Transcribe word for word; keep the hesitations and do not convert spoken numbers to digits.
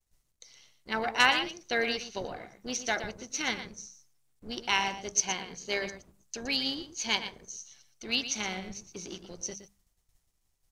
Now we're adding thirty-four. We start with the tens. We add the tens. There are three tens. Three tens is equal to